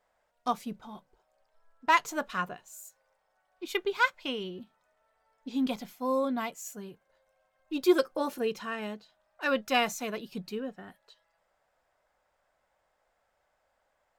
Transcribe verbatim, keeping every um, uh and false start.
Off you pop. Back to the palace. You should be happy. You can get a full night's sleep. You do look awfully tired. I would dare say that you could do with it.